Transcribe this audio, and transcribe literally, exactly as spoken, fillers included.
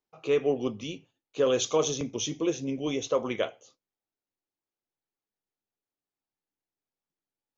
que he volgut dir que a les coses impossibles ningú hi està obligat.